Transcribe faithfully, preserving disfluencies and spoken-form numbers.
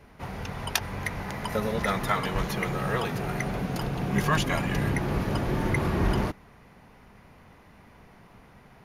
That little downtown we went to in the early time, when we first got here.